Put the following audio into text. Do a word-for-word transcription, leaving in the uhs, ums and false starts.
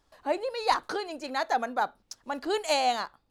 เฮ้ยนี่ไม่อยากขึ้นจริงๆนะแต่มันแบบมันขึ้นเองอะ